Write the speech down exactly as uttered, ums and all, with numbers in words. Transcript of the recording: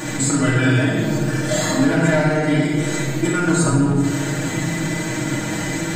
बैठे हैं। मेरा ख्याल है कि इन्होंने सानू